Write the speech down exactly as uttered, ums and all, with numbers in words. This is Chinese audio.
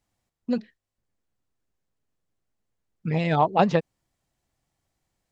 那没有完全。